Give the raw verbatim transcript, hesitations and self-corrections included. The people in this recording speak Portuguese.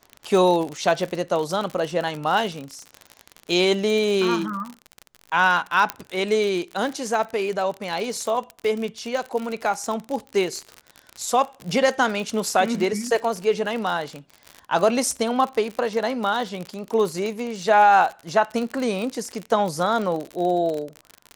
que o ChatGPT está usando para gerar imagens, ele, uhum. a, a, ele, antes a API da OpenAI só permitia a comunicação por texto. Só diretamente no site uhum. deles que você conseguia gerar imagem. Agora eles têm uma A P I para gerar imagem, que inclusive já, já tem clientes que estão usando o